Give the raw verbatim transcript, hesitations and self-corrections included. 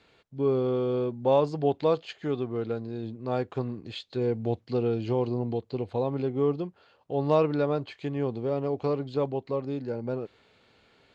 Bu bazı botlar çıkıyordu böyle, hani Nike'ın işte botları, Jordan'ın botları falan bile gördüm. Onlar bile hemen tükeniyordu ve hani o kadar güzel botlar değil yani. Ben